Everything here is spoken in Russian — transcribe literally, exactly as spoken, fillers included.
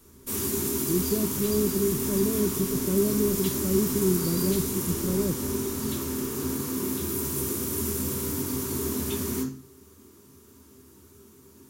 Сейчас слово предоставляется постоянному представителю Багамских островов.